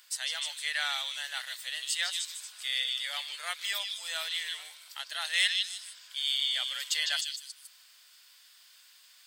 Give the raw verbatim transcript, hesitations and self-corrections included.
Sabíamos que era una de las referencias, que, que iba muy rápido, pude abrir atrás de él y aproveché la...